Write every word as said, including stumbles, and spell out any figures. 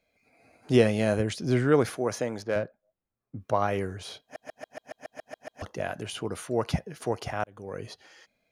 Yeah, yeah, there's there's really four things that buyers looked at. There's sort of four ca four categories.